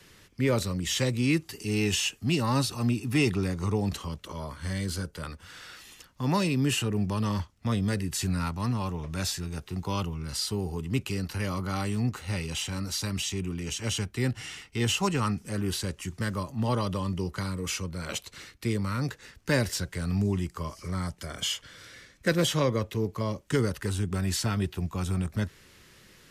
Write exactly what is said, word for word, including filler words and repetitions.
Mi az, ami segít, és mi az, ami végleg ronthat a helyzeten. A mai műsorunkban, a mai medicinában arról beszélgetünk, arról lesz szó, hogy miként reagáljunk helyesen szemsérülés esetén, és hogyan előzhetjük meg a maradandó károsodást. Témánk: perceken múlik a látás. Kedves hallgatók, a következőkben is számítunk az önök meg